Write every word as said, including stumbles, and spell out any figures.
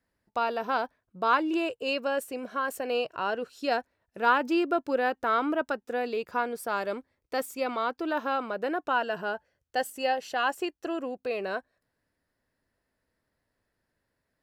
पालः बाल्ये एव सिंहासने आरुह्य राजीबपुर-ताम्रपत्र लेखानुसारं, तस्य मातुलः मदनपालः तस्य शासितृरूपेण